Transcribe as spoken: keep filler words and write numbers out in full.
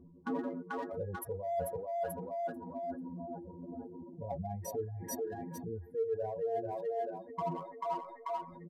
But it's a lot, it's a lot, it's a lot, it's a lot, a lot nicer, nicer, nicer, figured out, out, out, out, out.